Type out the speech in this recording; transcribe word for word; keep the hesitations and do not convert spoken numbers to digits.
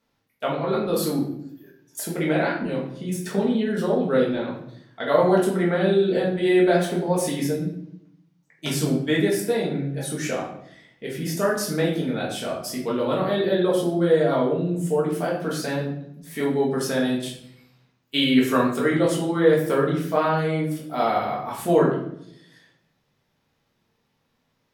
Estamos hablando de su, su primer año. He's twenty years old right now. Acaba de jugar su primer N B A basketball season. Y su biggest thing es su shot. If he starts making that shot, si por lo menos él, él lo sube a un forty-five percent field goal percentage y from three lo sube thirty-five uh, a forty.